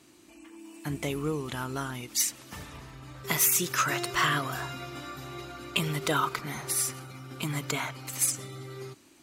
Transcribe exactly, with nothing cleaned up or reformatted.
and they ruled our lives. A secret power, in the darkness, in the depths.